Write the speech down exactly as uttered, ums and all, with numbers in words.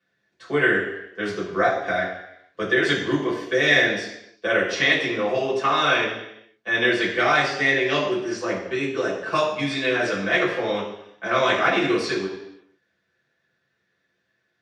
Twitter, there's the Brat Pack, but there's a group of fans that are chanting the whole time, and there's a guy standing up with this like big like cup using it as a megaphone, and I'm like, I need to go sit with